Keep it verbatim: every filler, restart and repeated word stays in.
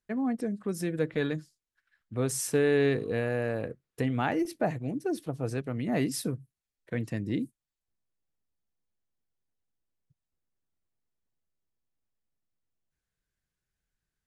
Tem muito, inclusive, daquele. Você é, tem mais perguntas para fazer para mim? É isso que eu entendi?